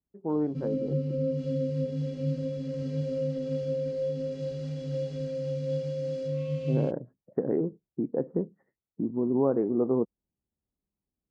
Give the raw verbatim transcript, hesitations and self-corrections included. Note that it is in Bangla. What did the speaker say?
কোনোদিন খাইনি আরকি। হ্যাঁ, যাই হোক ঠিক আছে। কি বলবো আর এগুলো তো